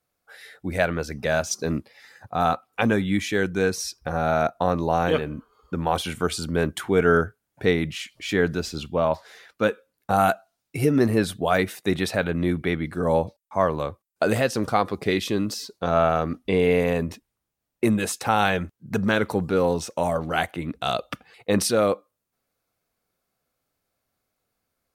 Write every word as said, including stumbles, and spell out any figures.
we had him as a guest. And uh, I know you shared this uh, online, yep. and the Monsters versus Men Twitter page shared this as well. But uh, him and his wife, they just had a new baby girl, Harlow. Uh, they had some complications, um, and in this time, the medical bills are racking up. And so